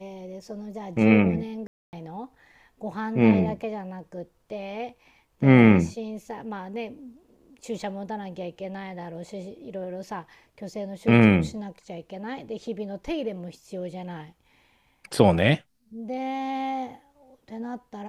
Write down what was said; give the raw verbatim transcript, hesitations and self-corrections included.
でそのじゃあじゅうごねんぐらいのご飯代だけじゃなくって、うん、審査まあね注射も打たなきゃいけないだろうし、いろいろさ去勢の手術もしなくちゃいけない、うん、で日々の手入れも必要じゃない。そうね。でってなったら